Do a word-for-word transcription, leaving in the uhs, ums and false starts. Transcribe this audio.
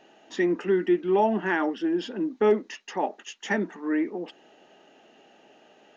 It included longhouses and boat-topped temporary or